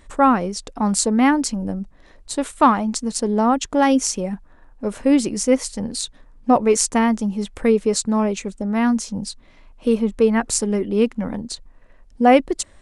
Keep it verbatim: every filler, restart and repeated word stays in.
prized on surmounting them to find that a large glacier, of whose existence, notwithstanding his previous knowledge of the mountains, he had been absolutely ignorant, lay between